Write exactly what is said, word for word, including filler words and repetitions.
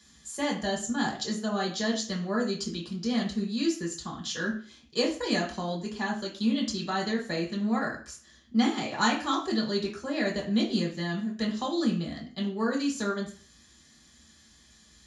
said thus much, as though I judged them worthy to be condemned who use this tonsure, if they uphold the Catholic unity by their faith and works. Nay, I confidently declare that many of them have been holy men and worthy servants